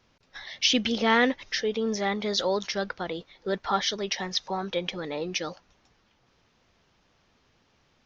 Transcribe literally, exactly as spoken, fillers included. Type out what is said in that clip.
She began treating Xander's old drug buddy, who had partially transformed into an angel.